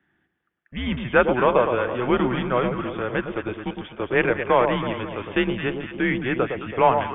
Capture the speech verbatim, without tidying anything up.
Viimsi täduradade ja Võru linna ümbruse metsades tutvustab R M K riigimetsas seni tehtud töid ja edasisi plaane.